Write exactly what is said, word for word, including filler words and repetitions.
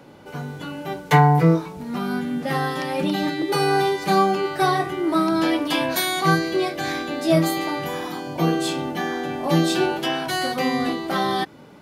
Мандарин в моем кармане пахнет детством очень, очень.